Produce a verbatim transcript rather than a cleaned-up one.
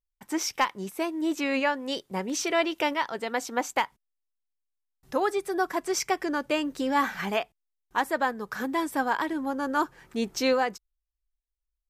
葛飾にせんにじゅうよんに波代理香がお邪魔しました。当日の葛飾区の天気は晴れ。朝晩の寒暖差はあるものの、日中は